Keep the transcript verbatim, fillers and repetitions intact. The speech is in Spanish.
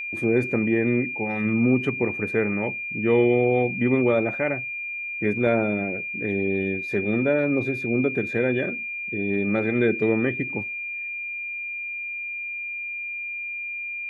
ciudades también con mucho por ofrecer, ¿no? Yo vivo en Guadalajara, que es la eh, segunda, no sé, segunda, tercera ya, eh, más grande de todo México.